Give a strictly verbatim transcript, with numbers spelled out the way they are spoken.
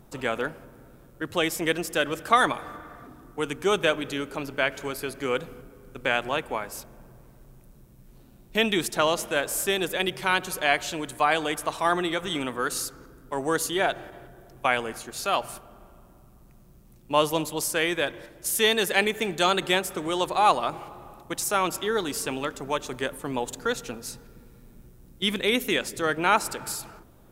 together, replacing it instead with karma, where the good that we do comes back to us as good, the bad likewise. Hindus tell us that sin is any conscious action which violates the harmony of the universe, or worse yet, violates yourself. Muslims will say that sin is anything done against the will of Allah, which sounds eerily similar to what you'll get from most Christians. Even atheists or agnostics